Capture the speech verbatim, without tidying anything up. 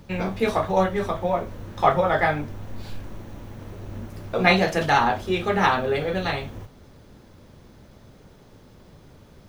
พี่ขอโทษพี่ขอโทษขอโทษแล้วกันนายอยากจะด่าพี่ก็ด่าไปเลยไม่เป็นไร